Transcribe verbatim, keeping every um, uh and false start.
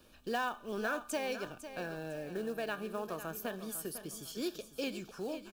Là, on intègre euh, le nouvel arrivant dans un service spécifique et du coup,